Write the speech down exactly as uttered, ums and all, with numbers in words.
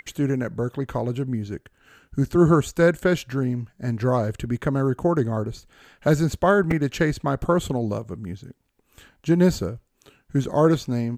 student at Berklee College of Music, who through her steadfast dream and drive to become a recording artist has inspired me to chase my personal love of music. Janissa, whose artist name